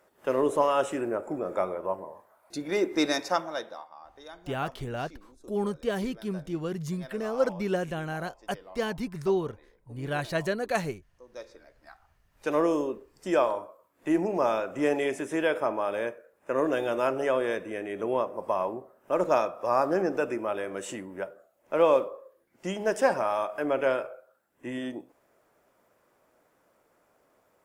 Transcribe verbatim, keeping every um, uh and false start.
ကျွန်တော်တို့ဆောင်းအားရှိတဲ့များခုခံကာကွယ်သွားမှာဒီကနေ့တေနံချမှတ်လိုက်တာဟာत्या खेळात कोणत्याही किमतीवर जिंकण्यावर दिला जाणारा अत्याधिक जोर निराशाजनक आहे ကျွန်တော်တို့ကြည့်အောင်ဒီမှုမှာ D N A စစ်ဆေးတဲ့အခါမှာလည်းကျွန်တော်တို့နိုင်ငံသားနှစ်ယောက်ရဲ့ D N A လုံးဝမပါဘူးနောက်တစ်ခါဘာမျက်မြင်သက်သေမှလည်းမရှိဘူးဗျအဲ့တော့ဒီနှစ်ချက်ဟာအမှန်တန်ဒီ